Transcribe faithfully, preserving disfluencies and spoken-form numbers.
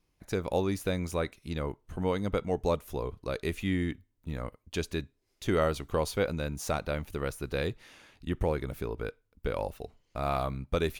all these things like, you know, promoting a bit more blood flow. Like if you, you know, just did two hours of CrossFit and then sat down for the rest of the day, you're probably going to feel a bit, bit awful. Um, but if